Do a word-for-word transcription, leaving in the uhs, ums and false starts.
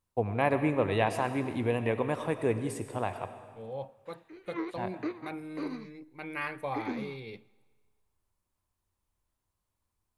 ผมน่าจะวิ่งแบบระยะสั้นวิ่งในอีเวนต์อันเดียวก็ไม่ค่อยเกินยี่สิบเท่าไหร่ครับโอ้ก็ก็ต้องใช่มันมันนานกว่าไอ้